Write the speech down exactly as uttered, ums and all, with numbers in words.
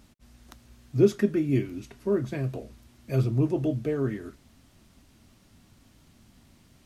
This could be used, for example, as a movable barrier.